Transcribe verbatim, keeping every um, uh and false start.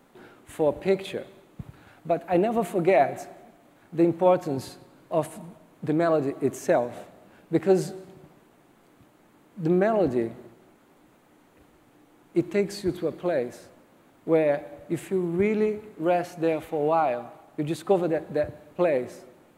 for a picture. But I never forget the importance of the melody itself, because the melody, it takes you to a place where if you really rest there for a while, you discover that that place